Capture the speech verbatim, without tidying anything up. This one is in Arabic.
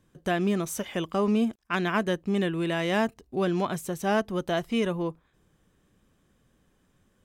التأمين الصحي القومي عن عدد من الولايات والمؤسسات وتأثيره